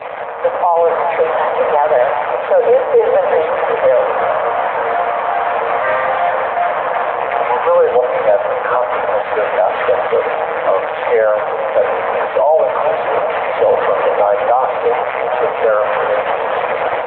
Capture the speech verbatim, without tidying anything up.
with all of the treatment together. So it is a thing to do. We're really looking at the comprehensive aspect of, of care that is all inclusive. So from the diagnostic to therapy